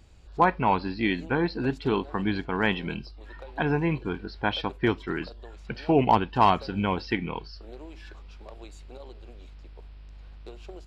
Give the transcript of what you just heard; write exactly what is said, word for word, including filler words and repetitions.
White noise is used both as a tool for musical arrangements and as an input for special filters that form other types of noise signals.